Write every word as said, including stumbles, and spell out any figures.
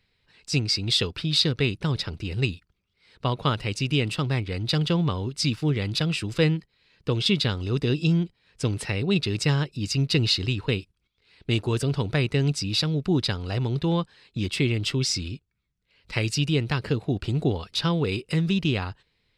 进行首批设备到场典礼，包括台积电创办人张忠谋继夫人张淑芬、董事长刘德英、总裁魏哲嘉已经正式例会。美国总统拜登及商务部长莱蒙多也确认出席。台积电大客户苹果、超微、Nvidia